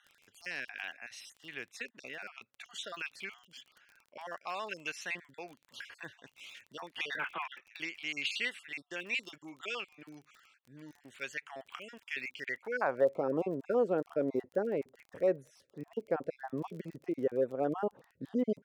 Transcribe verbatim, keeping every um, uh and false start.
Je tiens à, à citer le titre d'ailleurs, Two Solitudes are all in the same boat. Donc, euh, les, les chiffres, les données de Google nous, nous faisaient comprendre que les Québécois avaient quand même, dans un premier temps, été très disciplinés quant à la mobilité. Il y avait vraiment limité